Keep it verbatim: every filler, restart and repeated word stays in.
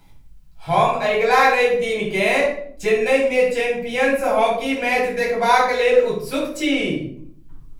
हम अगिला रवि दिन के चेन्नई में चैंपियंस हॉकी मैच देखबाक लेल उत्सुक छी।